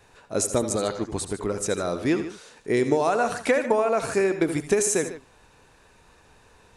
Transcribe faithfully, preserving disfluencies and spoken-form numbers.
אז סתם זרקנו פה ספקולציה לאוויר. מועלך, כן, מועלך בויטסה.